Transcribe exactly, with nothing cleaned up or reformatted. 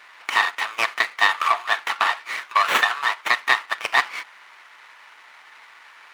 ถ้าทำเนียบต่างๆของรัฐบาลบ่สามารถจัดตั้งปฏิบัติ